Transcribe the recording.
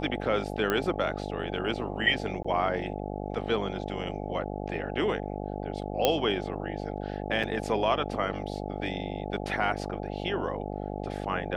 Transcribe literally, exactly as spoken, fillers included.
because there is a backstory, there is a reason why the villain is doing what they are doing. There's always a reason, and it's a lot of times the the task of the hero to find